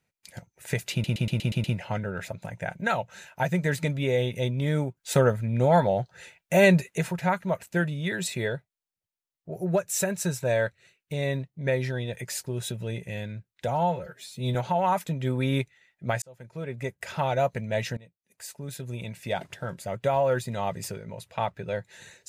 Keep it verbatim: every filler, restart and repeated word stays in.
fifteen hundred or something like that. No, I think there's going to be a, a new sort of normal. And if we're talking about thirty years here, what sense is there in measuring it exclusively in dollars? You know, how often do we, myself included, get caught up in measuring it exclusively in fiat terms? Now, dollars, you know, obviously the most popular.